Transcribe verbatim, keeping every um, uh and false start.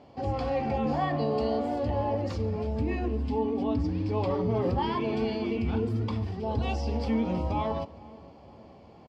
Ladder will start to beautiful once you're her. Ladder will be peaceful. Listen to the fire.